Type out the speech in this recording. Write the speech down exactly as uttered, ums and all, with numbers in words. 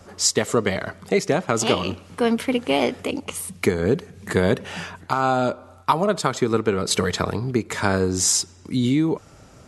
Steph Robert. Hey, Steph. How's it hey, going? Going pretty good, thanks. Good, good. Uh, I want to talk to you a little bit about storytelling because you